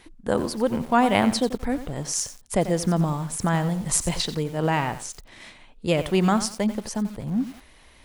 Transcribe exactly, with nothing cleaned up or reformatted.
"Those wouldn't quite answer the purpose," said his mamma, smiling, "especially the last. Yet we must think of something.